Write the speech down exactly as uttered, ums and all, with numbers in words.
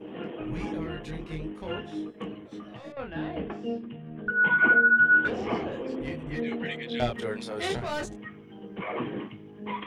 We are drinking Kolsch. Oh, nice. This is it. You, you do a pretty good job, Jordan. So I was trying.